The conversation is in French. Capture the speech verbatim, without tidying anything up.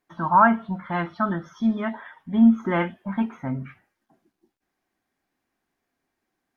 restaurant est une création de Signe Winslev Eriksen.